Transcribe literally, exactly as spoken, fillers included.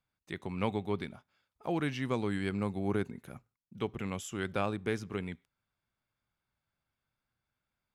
tijekom mnogo godina, a uređivalo ju je mnogo urednika. Doprinos su joj dali bezbrojni